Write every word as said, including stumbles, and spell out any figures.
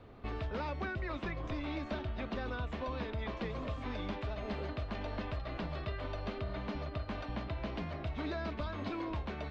Love when music tease, you can ask for anything sweet. You hear banjo,